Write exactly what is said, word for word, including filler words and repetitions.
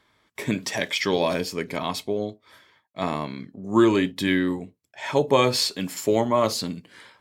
contextualize the gospel um, really do help us, inform us, and